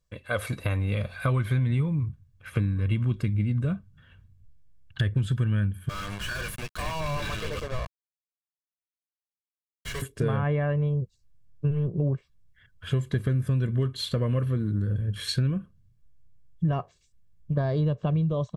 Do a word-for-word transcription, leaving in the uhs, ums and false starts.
أف- يعني اول فيلم ليهم في الريبوت الجديد ده هيكون سوبرمان، فمش عارف ممكن يكون اه، ما حلو ولا كده لا. كده. شفت مع يعني، نقول. شفت فيلم ثاندر بولتس تبع مارفل في السينما. لا، ده ايه ده؟ بتاع مين ده اصلا؟